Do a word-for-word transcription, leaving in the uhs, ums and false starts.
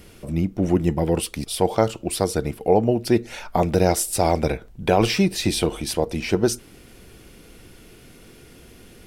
Původně bavorský sochař usazený v Olomouci Andreas Zahner. Další tři sochy svatý Šebest